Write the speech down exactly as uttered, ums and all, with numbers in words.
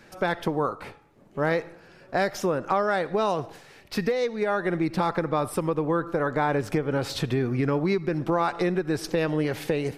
Back to work, right? Excellent. All right. Well, today we are going to be talking about some of the work that our God has given us to do. You know, we have been brought into this family of faith